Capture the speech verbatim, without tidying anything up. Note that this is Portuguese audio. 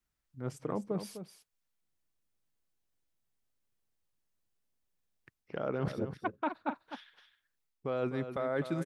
Minhas trompas? Caramba. Fazem parte do